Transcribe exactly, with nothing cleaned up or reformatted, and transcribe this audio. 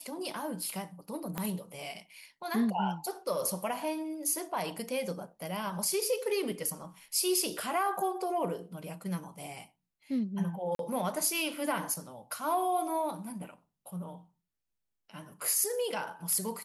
人に会う機会もほとんどないので、もうなんか、うんうん。ちょっとそこら辺スーパー行く程度だったら、もう シーシー クリームってその シーシー、カラーコントロールの略なので、あの、うんうん。こう、もう私普段その顔の、なんだろう、この、あの、くすみがもうすごく